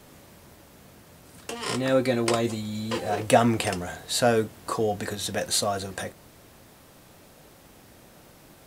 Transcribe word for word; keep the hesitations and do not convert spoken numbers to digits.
And now we're going to weigh the uh, gum camera, so called because it's about the size of a pack.